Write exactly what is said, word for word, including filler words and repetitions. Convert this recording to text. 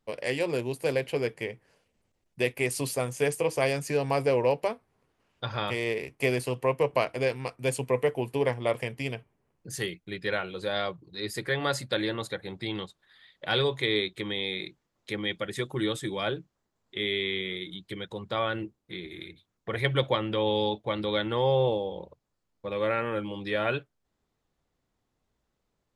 A ellos les gusta el hecho de que, de que sus ancestros hayan sido más de Europa Ajá. que, que de su propio pa- de, ma- de su propia cultura, la Argentina. Sí, literal, o sea, eh, se creen más italianos que argentinos. Algo que, que me, que me pareció curioso igual, eh, y que me contaban, eh, por ejemplo, cuando, cuando ganó, cuando ganaron el Mundial,